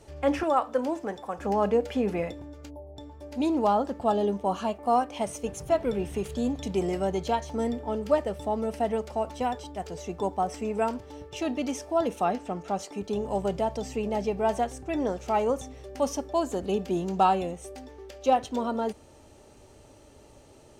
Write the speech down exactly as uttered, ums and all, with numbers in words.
and throughout the movement control order period. Meanwhile, the Kuala Lumpur High Court has fixed February fifteenth to deliver the judgment on whether former Federal Court Judge Dato Sri Gopal Sri Ram should be disqualified from prosecuting over Dato Sri Najib Razak's criminal trials for supposedly being biased. Judge Muhammad